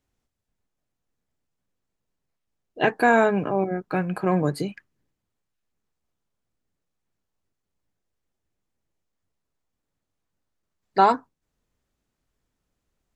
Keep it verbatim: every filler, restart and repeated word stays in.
약간, 어, 약간 그런 거지. 나?